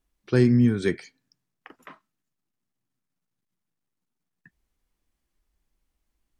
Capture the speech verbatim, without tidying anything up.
Play music.